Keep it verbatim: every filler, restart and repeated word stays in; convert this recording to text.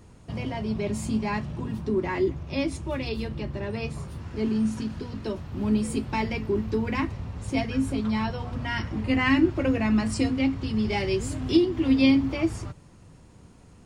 de la diversidad cultural. Es por ello que a través del Instituto Municipal de Cultura se ha diseñado una gran programación de actividades incluyentes